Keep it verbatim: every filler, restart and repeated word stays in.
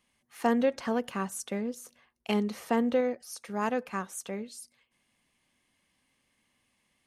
Fender Telecasters and Fender Stratocasters